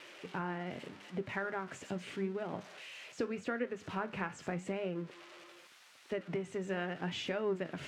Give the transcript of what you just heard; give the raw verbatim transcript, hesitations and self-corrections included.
uh, the paradox of free will. So we started this podcast by saying that this is a, a show that